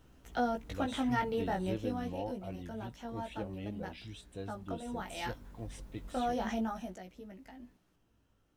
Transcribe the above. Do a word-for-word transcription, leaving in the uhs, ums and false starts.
เออคนLa ทำงาน suite ดีแบบ des นี้พี่ว่าที่อื่ événements นยังไง allait ก็รับ แค่ vite ว่าตอนนี้ confirmer มันแบ la บ เรา justesse ก็ de ไม่ไหว cette อ่ะ ก็อยาก circonspection. ให้น้องเห็นใจพี่เหมือนกัน